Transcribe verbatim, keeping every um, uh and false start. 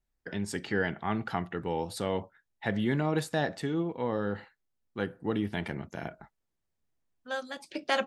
insecure and uncomfortable. So have you noticed that too? Or like, what are you thinking with that? Let's pick that